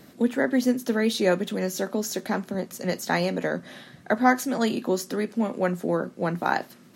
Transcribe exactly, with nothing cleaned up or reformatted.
which represents the ratio between a circle's circumference and its diameter, approximately equals three point one four one five.